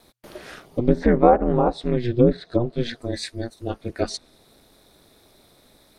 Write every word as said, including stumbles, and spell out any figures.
Observar um máximo de dois campos de conhecimento na aplicação.